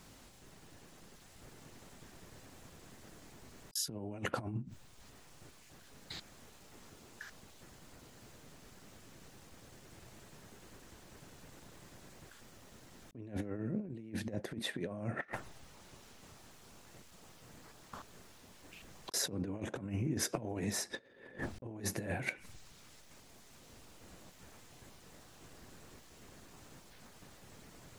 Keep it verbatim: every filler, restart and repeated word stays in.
So welcome. We never leave that which we are. So the welcoming is always, always there.